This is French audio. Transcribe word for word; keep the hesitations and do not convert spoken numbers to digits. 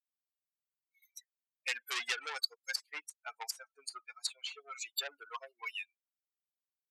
Elle peut également être prescrite avant certaines opérations chirurgicales de l'oreille moyenne.